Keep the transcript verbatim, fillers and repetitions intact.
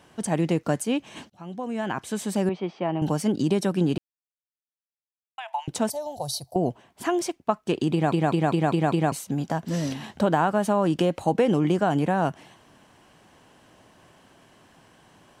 자료들까지 광범위한 압수수색을 실시하는 것은 이례적인 일이 멈춰 세운 것이고 상식 밖의 일이라 했습니다. 네. 더 나아가서 이게 법의 논리가 아니라